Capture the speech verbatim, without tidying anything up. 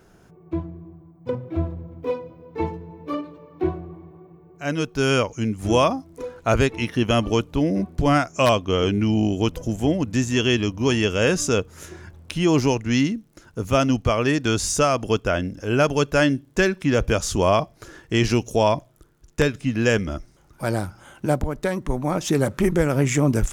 Un auteur, une voix, avec écrivain breton point org. Nous retrouvons Désiré Le Goyerès qui aujourd'hui va nous parler de sa Bretagne. La Bretagne telle qu'il l'aperçoit et je crois telle qu'il l'aime. Voilà, la Bretagne pour moi c'est la plus belle région de